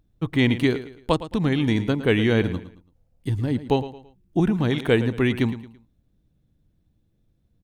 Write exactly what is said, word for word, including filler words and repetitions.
ഒക്കെ എനിക്ക് പത്ത് മൈൽ നീന്താൻ കഴിയുമായിരുന്നു. എന്നാ ഇപ്പോ ഒരു മൈൽ കഴിഞ്ഞപ്പോഴേക്കും